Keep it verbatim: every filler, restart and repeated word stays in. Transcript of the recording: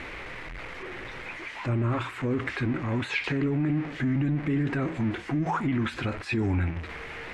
Danach folgten Ausstellungen, Bühnenbilder und Buchillustrationen.